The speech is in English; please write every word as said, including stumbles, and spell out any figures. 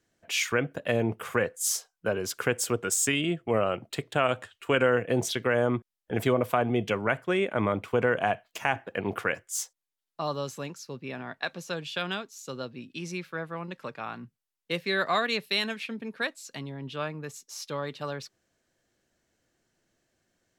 Shrimp and Crits. That is Crits with a C. We're on TikTok, Twitter, Instagram. And if you want to find me directly, I'm on Twitter at Cap and Crits. All those links will be on our episode show notes, so they'll be easy for everyone to click on. If you're already a fan of Shrimp and Crits and you're enjoying this storyteller's